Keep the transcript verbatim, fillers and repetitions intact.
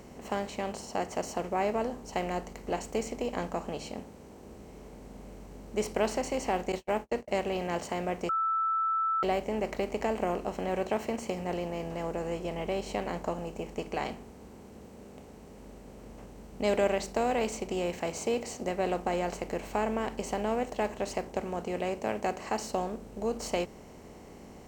functions such as survival, synaptic plasticity, and cognition. These processes are disrupted early in Alzheimer's disease, highlighting the critical role of neurotrophin signaling in neurodegeneration and cognitive decline. NeuroRestore A C D A fifty-six, developed by Alsecure Pharma, is a novel T R K receptor modulator that has shown good safety